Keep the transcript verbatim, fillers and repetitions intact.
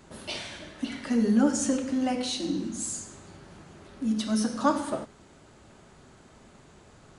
with colossal collections. Each was a coffer.